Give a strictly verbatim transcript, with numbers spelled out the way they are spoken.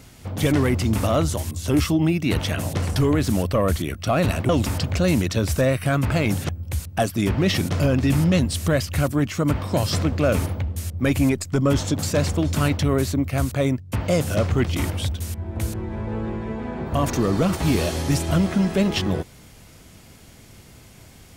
Generating buzz on social media channels. Tourism Authority of Thailand held to claim it as their campaign, as the admission earned immense press coverage from across the globe, making it the most successful Thai tourism campaign ever produced. After a rough year, this unconventional